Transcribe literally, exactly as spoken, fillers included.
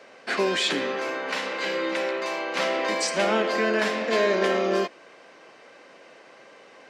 Caution, it's not gonna help.